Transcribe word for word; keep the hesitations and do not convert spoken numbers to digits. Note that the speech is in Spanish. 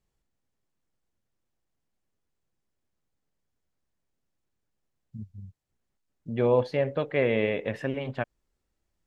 Yo siento que ese linchamiento